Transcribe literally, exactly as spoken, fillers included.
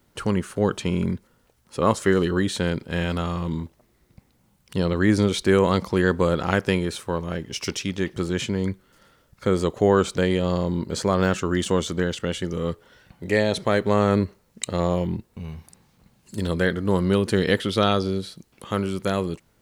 twenty fourteen. So that was fairly recent. And, um, you know, the reasons are still unclear, but I think it's for like strategic positioning because, of course, they um, it's a lot of natural resources there, especially the gas pipeline. Um, mm. You know, they're, they're doing military exercises, hundreds of thousands.